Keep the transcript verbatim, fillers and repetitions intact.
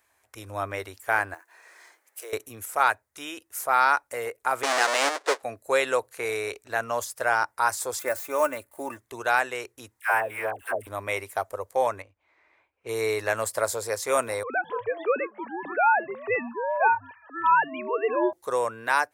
latinoamericana, che infatti fa eh, abbinamento con quello che la nostra Associazione Culturale Italia Latinoamerica propone. E la nostra associazione è un'associazione culturale senza fini di lucro nata